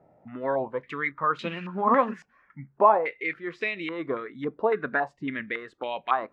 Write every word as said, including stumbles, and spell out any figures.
moral victory person in the world. But if you're San Diego, you played the best team in baseball by a